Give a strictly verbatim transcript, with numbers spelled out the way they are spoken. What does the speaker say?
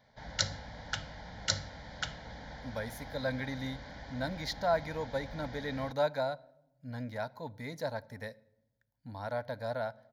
Bicycle ಅಂಗಡಿಲಿ ನಂಗಿಷ್ಟ ಆಗಿರೋ ಬೈಕ್ನ ಬೆಲೆ ನೋಡ್ದಾಗ ನಂಗ್ ಯಾಕೋ ಬೇಜಾರಾಗ್ತಿದೆ. ಮಾರಾಟಗಾರ